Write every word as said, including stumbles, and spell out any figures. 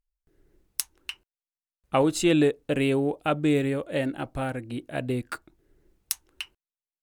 Auchiel riu abiriyo en apar gi adek.